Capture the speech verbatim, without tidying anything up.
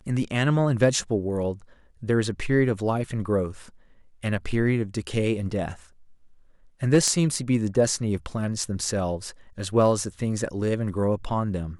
In the animal and vegetable world, there is a period of life and growth, and a period of decay and death. And this seems to be the destiny of planets themselves, as well as the things that live and grow upon them.